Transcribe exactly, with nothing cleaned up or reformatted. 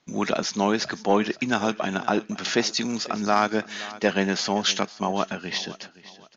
wurde als neues Gebäude innerhalb einer alten Befestigungsanlage der Renaissance-Stadtmauer errichtet.